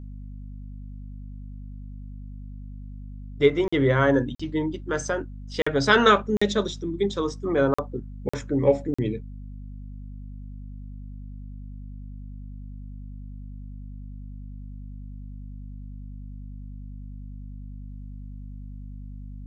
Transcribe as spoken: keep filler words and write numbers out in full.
Dediğin gibi ya, aynen. iki gün gitmezsen şey yapıyorsun. Sen ne yaptın? Ne çalıştın? Bugün çalıştın mı ya da ne yaptın? Boş gün mü? Off gün müydü?